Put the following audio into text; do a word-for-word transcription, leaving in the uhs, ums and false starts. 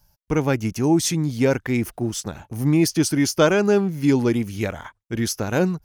Проводить осень ярко и вкусно вместе с рестораном «Вилла Ривьера». Ресторан